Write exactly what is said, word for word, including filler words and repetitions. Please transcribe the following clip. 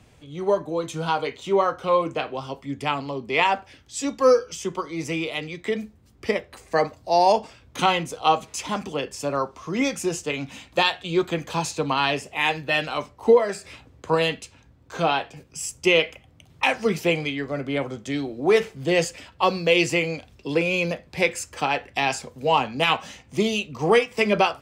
you are going to have a Q R code that will help you download the app. Super, super easy, and you can pick from all kinds of templates that are pre-existing that you can customize, and then, of course, print, cut, stick, everything that you're going to be able to do with this amazing Lean PixCut S one. Now, the great thing about